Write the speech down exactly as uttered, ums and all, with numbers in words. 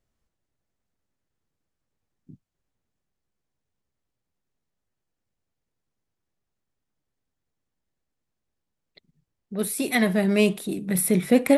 بصي انا فهماكي، بس الفكرة